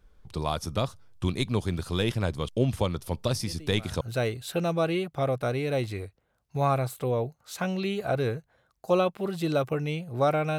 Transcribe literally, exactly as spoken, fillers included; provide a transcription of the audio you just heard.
Op de laatste dag, toen ik nog in de gelegenheid was om van het fantastische tekengeld जाय सोनाबारि भारतारि रायजो महाराष्ट्रआव सांली आरो कोल्हापुर जिल्लाफोरनि वाराना